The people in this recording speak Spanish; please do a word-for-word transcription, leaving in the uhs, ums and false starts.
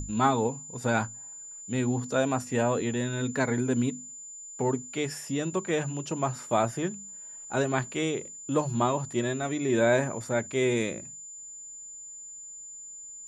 mago, o sea, me gusta demasiado ir en el carril de mid porque siento que es mucho más fácil. Además que los magos tienen habilidades, o sea, que